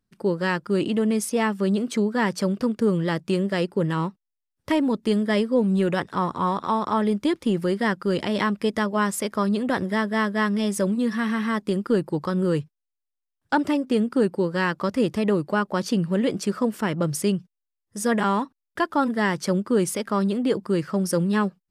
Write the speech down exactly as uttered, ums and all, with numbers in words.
của gà cười Indonesia với những chú gà trống thông thường là tiếng gáy của nó. Thay một tiếng gáy gồm nhiều đoạn o o o o liên tiếp thì với gà cười Ayam Ketawa sẽ có những đoạn ga ga ga nghe giống như ha ha ha tiếng cười của con người. Âm thanh tiếng cười của gà có thể thay đổi qua quá trình huấn luyện chứ không phải bẩm sinh. Do đó, các con gà trống cười sẽ có những điệu cười không giống nhau.